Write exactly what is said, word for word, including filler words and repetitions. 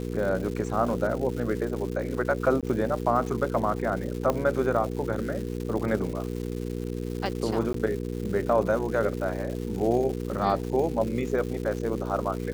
जो किसान होता है वो अपने बेटे से बोलता है कि बेटा कल तुझे ना पाँच रुपए कमा के आने हैं, तब मैं तुझे रात को घर में रुकने दूंगा। अच्छा। तो वो जो बे, बेटा होता है वो क्या करता है, वो रात को मम्मी से अपनी पैसे उधार मांग लेता है।